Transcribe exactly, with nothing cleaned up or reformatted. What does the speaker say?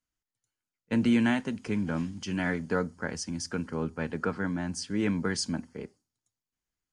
In the United Kingdom, generic drug pricing is controlled by the government's reimbursement rate.